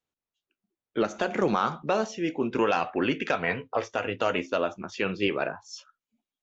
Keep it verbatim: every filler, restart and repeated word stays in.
L'estat romà va decidir controlar políticament els territoris de les nacions iberes.